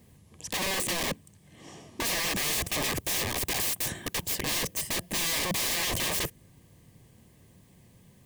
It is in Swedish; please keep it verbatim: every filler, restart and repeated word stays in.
ska jag säga. Det är väldigt väldigt bäst. Absolut. För att det är